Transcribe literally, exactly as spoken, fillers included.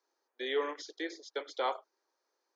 The university system staff